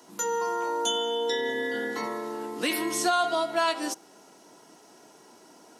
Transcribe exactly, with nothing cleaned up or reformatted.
Leave from softball practice.